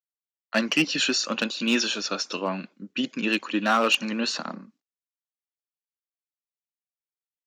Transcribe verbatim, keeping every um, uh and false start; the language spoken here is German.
Ein griechisches und ein chinesisches Restaurant bieten ihre kulinarischen Genüsse an.